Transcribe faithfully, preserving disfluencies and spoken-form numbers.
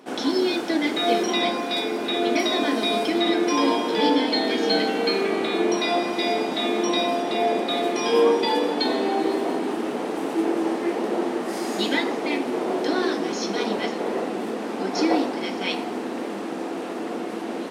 禁煙となっております。皆様のご協力をお願いいたします。にばん線ドアが閉まります。ご注意ください。